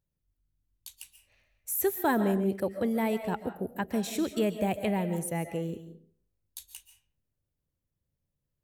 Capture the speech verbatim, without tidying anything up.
Siffa mai miƙaƙƙun layuka uku akan shuɗiyar da'ira mai zagaye.